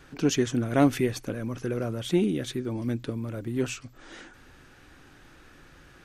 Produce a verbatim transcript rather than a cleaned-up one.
Nosotros sí es una gran fiesta, la hemos celebrado así y ha sido un momento maravilloso.